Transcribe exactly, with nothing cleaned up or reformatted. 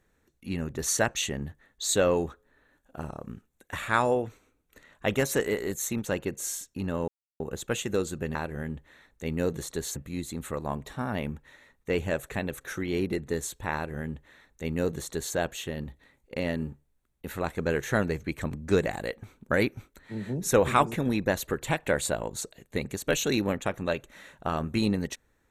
you know, deception. So um, how, I guess it, it seems like it's, you know, especially those who've been pattern, they know this is abusing for a long time. They have kind of created this pattern. They know this deception, and for lack of a better term, they've become good at it, right? Mm-hmm. So how can we best protect ourselves, I think, especially when we're talking like um, being in the